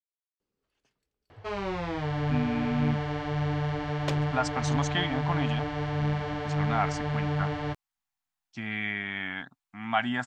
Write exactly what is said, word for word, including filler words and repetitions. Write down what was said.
Mm, las personas que vivían con ella empezaron a darse cuenta que María